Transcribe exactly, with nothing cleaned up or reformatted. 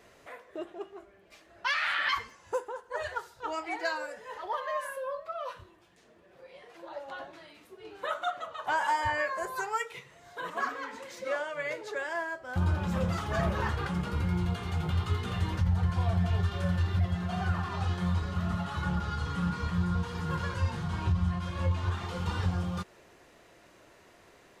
What have you done? I want this song. Uh-oh, there's someone... You're in trouble.